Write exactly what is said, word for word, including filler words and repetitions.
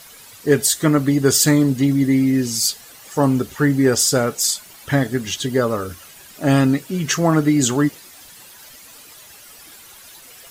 it's going to be the same D V Ds from the previous sets packaged together. And each one of these re-